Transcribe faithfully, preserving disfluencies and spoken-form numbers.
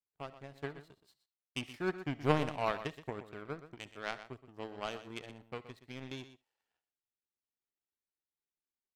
podcast services. Be sure to join our Discord server to interact with the lively and focused community